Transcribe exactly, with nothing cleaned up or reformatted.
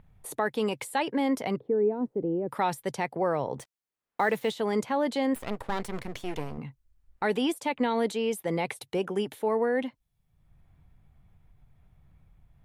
sparking excitement and curiosity across the tech world. Artificial intelligence and quantum computing. Are these technologies the next big leap forward?